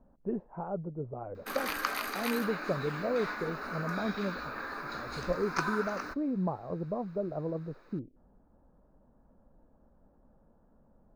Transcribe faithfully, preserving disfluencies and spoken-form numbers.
This had the desired effect, and we descended very safe on a mountain of ice, which I suppose to be about three miles above the level of the sea.